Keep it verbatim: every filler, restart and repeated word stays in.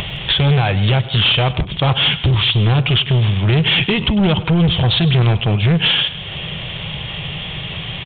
Alia, Tisha, Poufa, Poufina, tout ce que vous voulez, et tous leurs clones français bien entendu.